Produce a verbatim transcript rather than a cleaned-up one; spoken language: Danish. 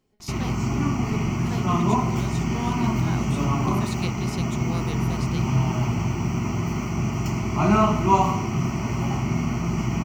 tre konkrete metoder til brugerinddragelse i forskellige sektorer af velfærdsstaten.